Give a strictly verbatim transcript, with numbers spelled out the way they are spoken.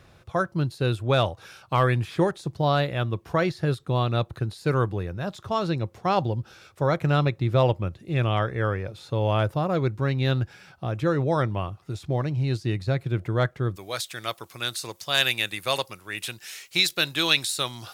Apartments as well are in short supply, and the price has gone up considerably, and that's causing a problem for economic development in our area. So I thought I would bring in uh, Jerry Warrenma this morning. He is the executive director of the Western Upper Peninsula Planning and Development Region. He's been doing some